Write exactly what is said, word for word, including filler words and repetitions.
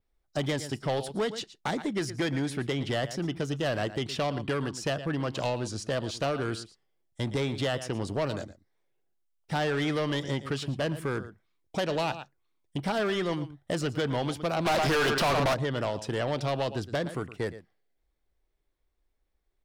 against the Colts, which I think is good news for Dane Jackson because, again, I think Sean McDermott sat pretty much all of his established starters, and Dane Jackson was one of them. Kaiir Elam and, and Christian Benford played a lot. And Kaiir Elam has a good moments, but I'm not here to talk about him at all today. I want to talk about this Benford kid.